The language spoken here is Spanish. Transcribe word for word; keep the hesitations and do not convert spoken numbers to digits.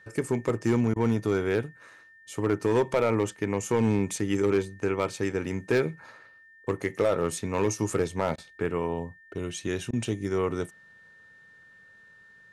Es que fue un partido muy bonito de ver, sobre todo para los que no son seguidores del Barça y del Inter, porque claro, si no lo sufres más, pero, pero si es un seguidor de